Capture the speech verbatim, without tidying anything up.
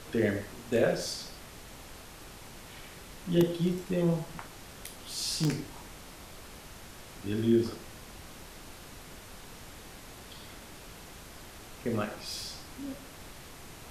Tem dez. E aqui tem cinco. Beleza. O que mais?